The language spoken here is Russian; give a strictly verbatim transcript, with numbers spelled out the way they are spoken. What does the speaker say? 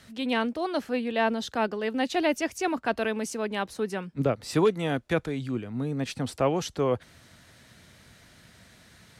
Евгений Антонов и Юлиана Шкагала. И вначале о тех темах, которые мы сегодня обсудим. Да, сегодня пятое июля. Мы начнем с того, что